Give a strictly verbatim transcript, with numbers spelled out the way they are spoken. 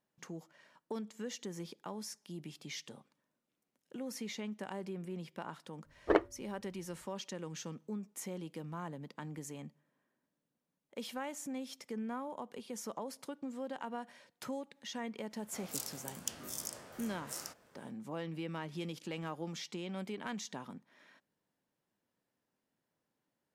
Tuch und wischte sich ausgiebig die Stirn. Lucy schenkte all dem wenig Beachtung. Sie hatte diese Vorstellung schon unzählige Male mit angesehen. Ich weiß nicht genau, ob ich es so ausdrücken würde, aber tot scheint er tatsächlich zu sein. Na, dann wollen wir mal hier nicht länger rumstehen und ihn anstarren.